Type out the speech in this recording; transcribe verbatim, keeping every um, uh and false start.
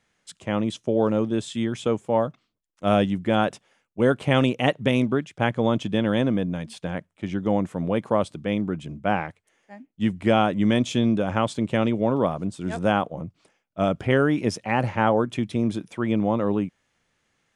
County's four and oh this year so far. Uh, you've got Ware County at Bainbridge, pack a lunch, a dinner, and a midnight snack because you're going from Waycross to Bainbridge and back. Okay. You've got, you mentioned uh, Houston County, Warner Robins. There's yep. that one. Uh, Perry is at Howard, two teams at three and one early.